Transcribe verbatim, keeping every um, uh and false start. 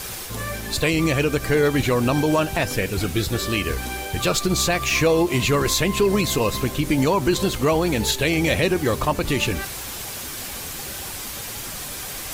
Staying ahead of the curve is your number one asset as a business leader. The Justin Sachs Show is your essential resource for keeping your business growing and staying ahead of your competition.